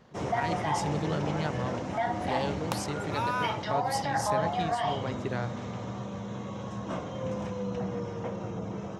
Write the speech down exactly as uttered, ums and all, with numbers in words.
Aí fica em cima do Lamine Yamal. E aí eu não sei, eu fico até preocupado se será que isso não vai tirar